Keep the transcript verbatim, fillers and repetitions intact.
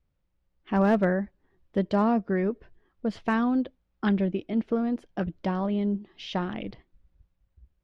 However, the Da group was found under the influence of Dalian Shide.